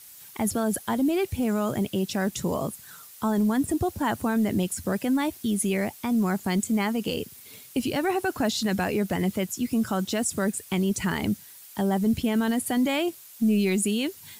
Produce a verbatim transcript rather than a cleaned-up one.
as well as automated payroll and H R tools, all in one simple platform that makes work and life easier and more fun to navigate. If you ever have a question about your benefits, you can call JustWorks anytime. eleven p.m. on a Sunday, New Year's Eve,